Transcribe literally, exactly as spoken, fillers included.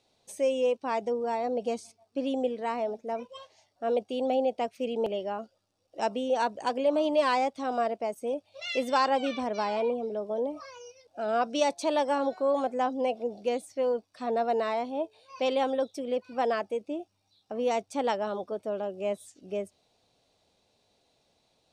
से ये फ़ायदा हुआ है, हमें गैस फ्री मिल रहा है, मतलब हमें तीन महीने तक फ्री मिलेगा। अभी अब अगले महीने आया था हमारे पैसे, इस बार अभी भरवाया नहीं हम लोगों ने। हाँ, अभी अच्छा लगा हमको, मतलब हमने गैस पे खाना बनाया है। पहले हम लोग चूल्हे पे बनाते थे, अभी अच्छा लगा हमको थोड़ा गैस गैस